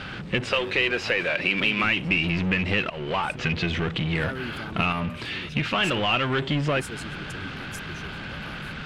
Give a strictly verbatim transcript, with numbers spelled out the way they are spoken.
It's okay to say that. He, he might be. He's been hit a lot since his rookie year. Um, you find a lot of rookies like